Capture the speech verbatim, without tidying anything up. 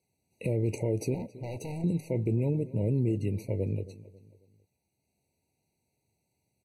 Er wird heute weiterhin in Verbindung mit neuen Medien verwendet.